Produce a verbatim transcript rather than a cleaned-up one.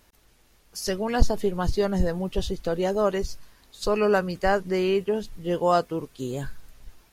Según las afirmaciones de muchos historiadores, sólo la mitad de ellos llegó a Turquía.